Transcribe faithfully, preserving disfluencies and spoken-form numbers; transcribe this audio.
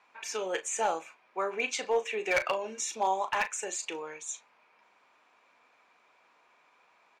capsule itself were reachable through their own small access doors.